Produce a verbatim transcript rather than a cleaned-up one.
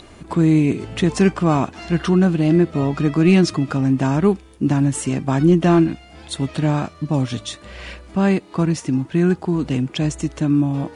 koji, čija crkva računa vreme po gregorijanskom kalendaru. Danas je Badnji dan, sutra Božić. Pa koristimo priliku da im čestitamo